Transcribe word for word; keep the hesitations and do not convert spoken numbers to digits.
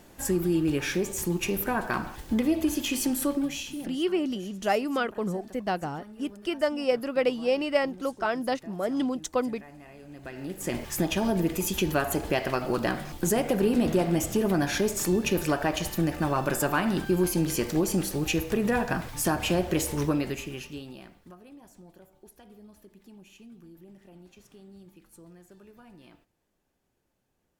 выявили шесть случаев рака. две тысячи семьсот мужчин. ಫ್ರೀವೇಲಿ ಡ್ರೈವ್ ಮಾಡ್ಕೊಂಡು ಹೋಗ್ತಿದ್ದಾಗ ಇದ್ಕಿದ್ದಂಗೆ ಎದುರುಗಡೆ ಏನಿದೆ ಅಂತಲೂ ಕಾಣ್ದಷ್ಟು ಮಂಜು ಮುಚ್ಕೊಂಡ್ಬಿಟ್ಟು. Больницы с начала две тысячи двадцать пятого года. За это время диагностировано шесть случаев злокачественных новообразований и восемьдесят восемь случаев предрака, сообщает пресс-служба медучреждения. Во время осмотров у ста девяноста пяти мужчин выявлены хронические неинфекционные заболевания.